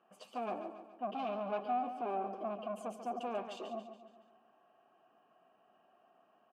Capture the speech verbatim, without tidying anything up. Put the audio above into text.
Fan, again working the field in a consistent direction.